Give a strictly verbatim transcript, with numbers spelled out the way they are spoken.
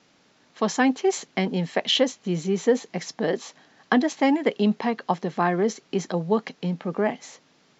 For scientists and infectious diseases experts understanding the impact of the virus is a work in progress